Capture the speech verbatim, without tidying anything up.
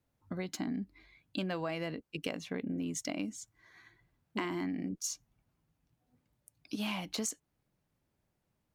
written in the way that it gets written these days. And yeah, just